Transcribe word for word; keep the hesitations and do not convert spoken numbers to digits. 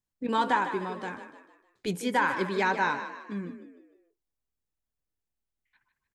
比猫大，比猫大，比鸡大，也比鸭大。嗯，